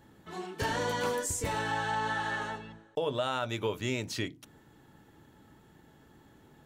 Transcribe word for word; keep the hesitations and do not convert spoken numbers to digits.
Abundância. Olá, amigo ouvinte.